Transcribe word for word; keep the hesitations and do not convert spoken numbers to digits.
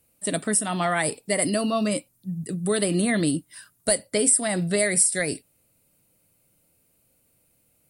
and a person on my right that at no moment were they near me, but they swam very straight.